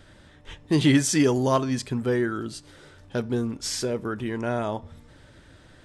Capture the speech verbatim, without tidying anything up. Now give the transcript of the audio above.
You can see a lot of these conveyors have been severed here now.